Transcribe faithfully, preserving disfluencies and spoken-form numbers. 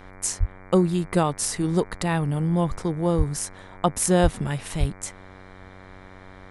O ye gods who look down on mortal woes, observe my fate.